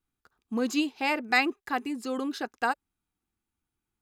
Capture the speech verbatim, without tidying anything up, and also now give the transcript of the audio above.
म्हजीं हेर बँक खातीं जोडूंक शकता?